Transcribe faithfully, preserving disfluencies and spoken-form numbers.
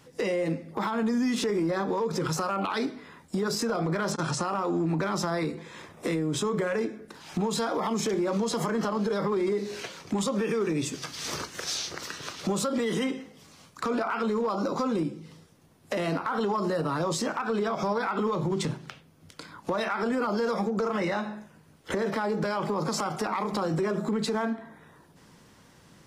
waxaan idin sheegayaa waa waqti khasaaro dhacay iyo sida magarasa khasaaraha uu magarasa ay uu soo gaaray Muuse waxaan u sheegayaa Muuse fariintan u diray wax weeye Muuse bixi u dhigayso Muuse bixi kulli aqli waa kulli een aqli wad leedahay oo si aqli ah xoogay aqli waa kugu jira way aqliyada leedahay waxaan ku garanayaa reerkaaga dagaalkii waad ka saartay carruurtaada dagaalka kuma jiraan